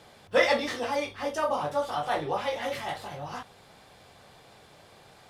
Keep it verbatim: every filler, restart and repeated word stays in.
เฮ้ยอันนี้คือให้ให้เจ้าบ่าวเจ้าสาวใส่หรือว่าให้ให้แขกใส่วะ